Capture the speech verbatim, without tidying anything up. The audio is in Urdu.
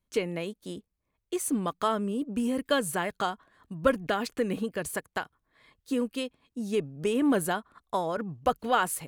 چنئی کی اس مقامی بیئر کا ذائقہ برداشت نہیں کر سکتا کیونکہ یہ بے مزہ اور بکواس ہے۔